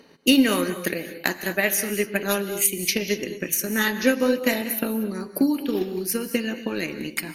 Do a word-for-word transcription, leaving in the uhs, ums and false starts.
Inoltre, attraverso le parole sincere del personaggio, Voltaire fa un acuto uso della polemica.